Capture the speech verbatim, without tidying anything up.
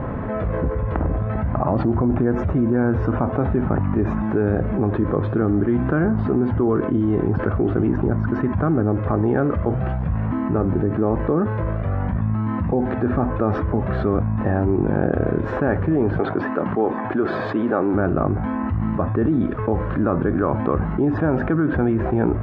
Ja, som kommenterats tidigare så fattas det faktiskt eh, någon typ av strömbrytare som det står i installationsanvisningen att ska sitta mellan panel och laddregulator. Och det fattas också en eh, säkring som ska sitta på plussidan mellan batteri och laddregulator. I den svenska bruksanvisningen